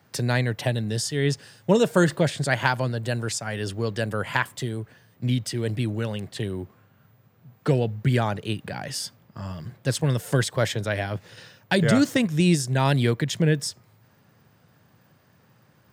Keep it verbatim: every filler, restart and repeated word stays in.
to nine or ten in this series. One of the first questions I have on the Denver side is, will Denver have to, need to, and be willing to go beyond eight guys? Um, that's one of the first questions I have. I yeah. do think these non-Jokic minutes